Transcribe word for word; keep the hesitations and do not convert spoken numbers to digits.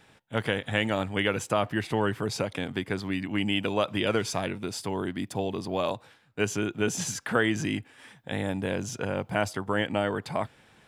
Okay, hang on. We got to stop your story for a second because we we need to let the other side of this story be told as well. This is this is crazy. And as uh, Pastor Brant and I were talking